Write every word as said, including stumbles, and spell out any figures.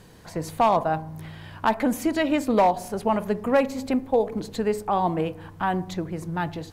His father. I consider his loss as one of the greatest importance to this army and to His Majesty.